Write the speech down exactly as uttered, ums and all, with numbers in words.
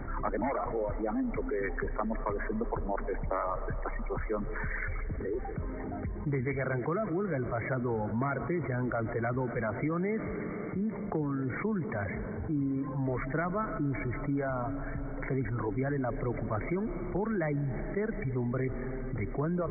a demora o adiamento que, que estamos padecendo por mor desta, desta situación. Desde que arrancó la huelga el pasado martes se han cancelado operaciones y consultas y mostraba, insistía Félix Rubial en la preocupación por la incertidumbre de cuándo